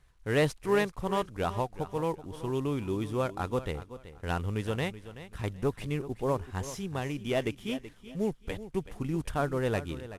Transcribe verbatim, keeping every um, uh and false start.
ৰেষ্টুৰেণ্টখনত গ্ৰাহকসকলৰ ওচৰলৈ লৈ যোৱাৰ আগতে ৰান্ধনীজনে খাদ্যখিনিৰ ওপৰত হাঁচি মাৰি দিয়া দেখি মোৰ পেটটো ফুলি উঠাৰ দৰে লাগিল।